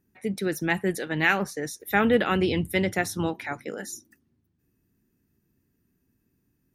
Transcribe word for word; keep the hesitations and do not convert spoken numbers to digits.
to its methods of analysis founded on the infinitesimal calculus.